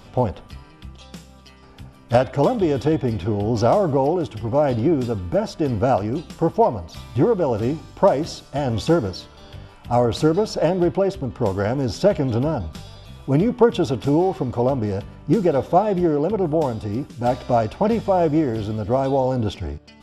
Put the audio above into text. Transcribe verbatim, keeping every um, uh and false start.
point. At Columbia Taping Tools, our goal is to provide you the best in value, performance, durability, price, and service. Our service and replacement program is second to none. When you purchase a tool from Columbia, you get a five-year limited warranty backed by twenty-five years in the drywall industry.